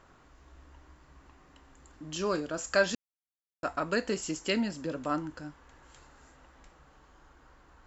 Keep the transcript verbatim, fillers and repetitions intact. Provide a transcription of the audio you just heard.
джой расскажи об этой системе сбербанка